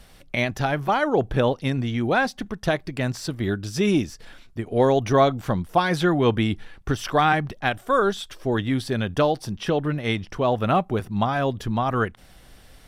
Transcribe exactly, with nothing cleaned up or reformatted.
antiviral pill in the U S to protect against severe disease. The oral drug from Pfizer will be prescribed at first for use in adults and children aged twelve and up with mild to moderate